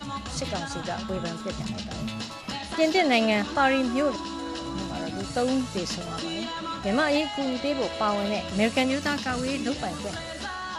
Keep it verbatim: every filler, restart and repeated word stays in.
စစ်ကောင်စီကဝေဖန်ပြစ်တင်လိုက်ပါတယ်ပြင်သစ်နိုင်ငံပါရီမြို့မှာတော့သုံးဒေသဆောင်ပါတယ်မြန်မာအရေးကူပေးဖို့ပါဝင်တဲ့ American မျိုးသားကာကွယ်ရေးလုပ်ပိုင်ခွင့်